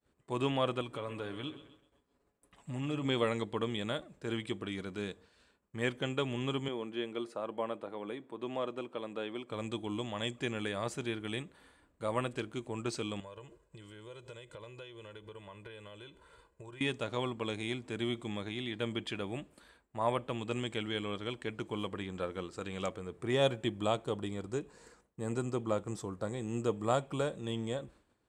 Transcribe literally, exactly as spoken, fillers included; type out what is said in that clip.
பொதுமாறுதல் கலந்தாய்வில் முன்னுரிமை வழங்கப்படும் என தெரிவிக்கப்படுகிறது. மேற்கண்ட முன்னுரிமை ஒன்றியங்கள் சார்பான தகவலை பொதுமாறுதல் கலந்தாய்வில் கலந்து கொள்ளும் அனைத்து நிலை ஆசிரியர்களின் கவனத்திற்கு கொண்டு செல்லுமாறும் இவ்விவரத்தினை கலந்தாய்வு நடைபெறும் அன்றைய நாளில் உரிய தகவல் பலகையில் தெரிவிக்கும் வகையில் இடம்பெற்றிடவும் மாவட்ட முதன்மை கல்வி அலுவலர்கள் கேட்டுக்கொள்ளப்படுகின்றார்கள். சரிங்களா? அப்போ இந்த ப்ரியாரிட்டி பிளாக் அப்படிங்கிறது எந்தெந்த பிளாக்குன்னு சொல்லிட்டாங்க. இந்த பிளாக்கில் நீங்கள்